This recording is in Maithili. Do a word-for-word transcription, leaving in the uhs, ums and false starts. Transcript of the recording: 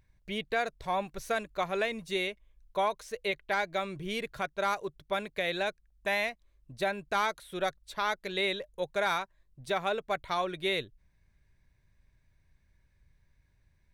पीटर थॉम्पसन कहलनि जे कॉक्स एकटा गम्भीर खतरा उत्पन्न कयलक तेँ जनताक सुरक्षाक लेल ओकरा जहल पठाओल गेल।